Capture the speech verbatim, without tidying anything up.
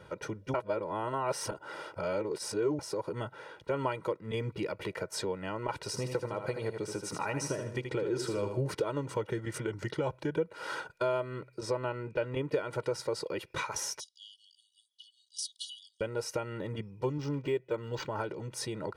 to do, weil du hast, was auch immer, dann mein Gott, nehmt die Applikation, ja, und macht es nicht davon abhängig, ob das jetzt ein einzelner Entwickler ist oder ruft an und fragt, hey, wie viele Entwickler habt ihr denn? Ähm, sondern dann nehmt ihr einfach das, was euch passt. Wenn das dann in die Bunsen geht, dann muss man halt umziehen. Okay,